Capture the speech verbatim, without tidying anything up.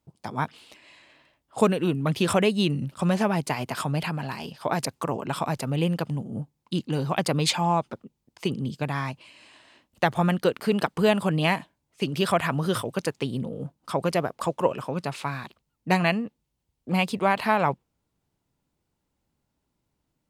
แต่ว่าคนอื่นๆบางทีเขาได้ยินเขาไม่สบายใจแต่เขาไม่ทำอะไรเขาอาจจะโกรธแล้วเขาอาจจะไม่เล่นกับหนูอีกเลยเขาอาจจะไม่ชอบแบบสิ่งนี้ก็ได้แต่พอมันเกิดขึ้นกับเพื่อนคนนี้สิ่งที่เขาทำก็คือเขาก็จะตีหนูเขาก็จะแบบเขาโกรธแล้วเขาก็จะฟาดดังนั้นแม่คิดว่าถ้าเรา